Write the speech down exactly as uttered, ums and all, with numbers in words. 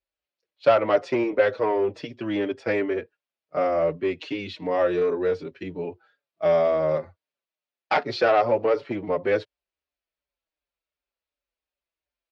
Shout out to my team back home, T three Entertainment, uh, Big Keish, Mario, the rest of the people. Uh, I can shout out a whole bunch of people. My best